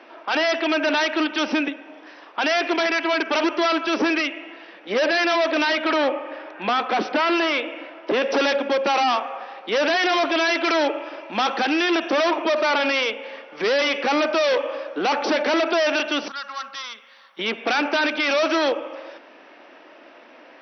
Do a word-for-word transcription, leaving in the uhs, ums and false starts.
అనేక మంది నాయకులు చూసింది, అనేకమైనటువంటి ప్రభుత్వాలు చూసింది. ఏదైనా ఒక నాయకుడు మా కష్టాల్ని తీర్చలేకపోతారా, ఏదైనా ఒక నాయకుడు మా కన్నీళ్లు తొలగిపోతారని వేయి కళ్ళతో లక్ష కళ్ళతో ఎదురు చూసినటువంటి ఈ ప్రాంతానికి ఈరోజు